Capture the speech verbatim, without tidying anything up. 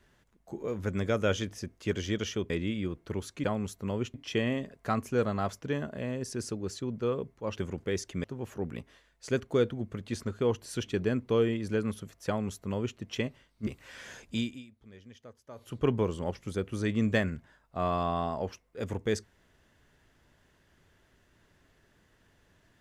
веднага даже се тиражираше от медии и от руски реално становище, че канцлера на Австрия е се съгласил да плаща европейски метод в рубли. След което го притиснаха още същия ден, той излезна с официално становище, че не. И, и понеже нещата стават супер бързо, общо взето за един ден, а, общо, европейски